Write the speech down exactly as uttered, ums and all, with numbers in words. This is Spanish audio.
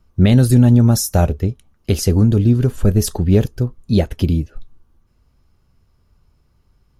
Menos de un año más tarde, el segundo libro fue descubierto y adquirido.